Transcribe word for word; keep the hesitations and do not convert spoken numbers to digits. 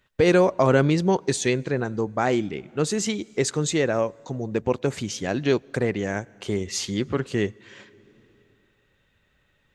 pero ahora mismo estoy entrenando baile. No sé si es considerado como un deporte oficial, yo creería que sí, porque